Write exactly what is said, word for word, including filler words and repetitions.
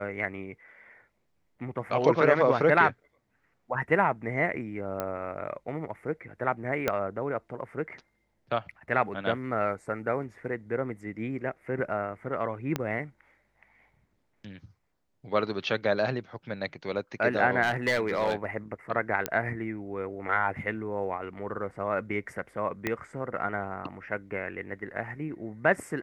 يعني اقوى متفوقه فرقه جامد، في افريقيا. وهتلعب وهتلعب نهائي آه، امم افريقيا، هتلعب نهائي آه، دوري ابطال افريقيا. صح. هتلعب انا قدام آه، سان داونز. فرقه بيراميدز دي لا، فرقه فرقه رهيبه يعني. مم. وبرضه بتشجع الاهلي بحكم انك اتولدت ال- كده انا وانت اهلاوي، اه، صغير. وبحب اتفرج على الاهلي و- ومعاه على الحلوه وعلى المره، سواء بيكسب سواء بيخسر، انا مشجع للنادي الاهلي وبس.